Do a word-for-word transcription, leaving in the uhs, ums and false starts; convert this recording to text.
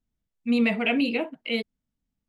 Mi mejor amiga,